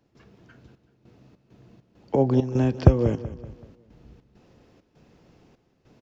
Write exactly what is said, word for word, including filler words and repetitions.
огненное тв